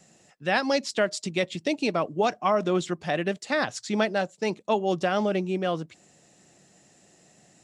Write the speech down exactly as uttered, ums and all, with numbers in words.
that might start to get you thinking about what are those repetitive tasks. You might not think, oh, well, downloading emails